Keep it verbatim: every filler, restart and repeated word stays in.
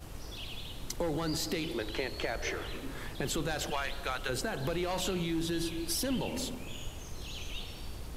or one statement can't capture. And so that's why God does that. But he also uses symbols.